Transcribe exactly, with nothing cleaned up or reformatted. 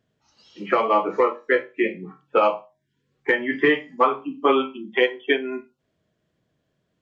Inshallah, the first question. So, can you take multiple intentions